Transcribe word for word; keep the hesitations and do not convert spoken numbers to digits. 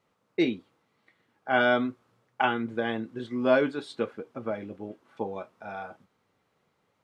E. Um, and then there's loads of stuff available for uh,